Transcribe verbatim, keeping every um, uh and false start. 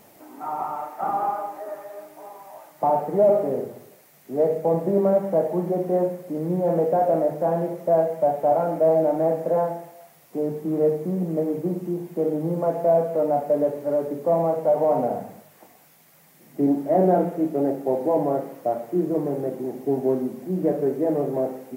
Πατριώτες, η εκπομπή μας ακούγεται στη μία μετά τα μεσάνυχτα στα σαράντα ένα μέτρα και υπηρετεί με ειδήσεις και μηνύματα στον απελευθερωτικό μας αγώνα. Στην έναρξη των εκπομπών μας ταυτίζομαι με την συμβολική για το γένος μας